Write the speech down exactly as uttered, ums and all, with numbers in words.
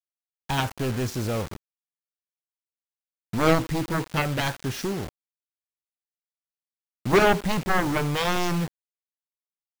after this is over? Will people come back to shul? Will people remain